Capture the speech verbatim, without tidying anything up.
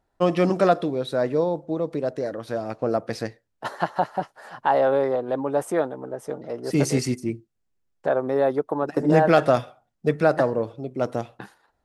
No, yo nunca la tuve, o sea, yo puro piratear, o sea, con la P C. Ah, ya veo, la emulación, la emulación. eh, Yo Sí, sí, también, sí, sí. claro, mira, yo como De, de tenía, plata, de plata, bro, de plata.